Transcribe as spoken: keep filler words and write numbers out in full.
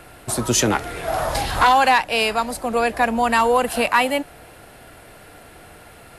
constitucional. Ahora eh, vamos con Robert Carmona. Borge, hay de...